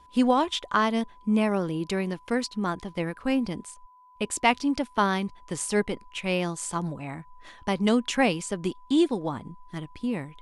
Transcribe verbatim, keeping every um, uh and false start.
He watched Ida narrowly during the first month of their acquaintance, expecting to find the serpent trail somewhere, but no trace of the evil one had appeared.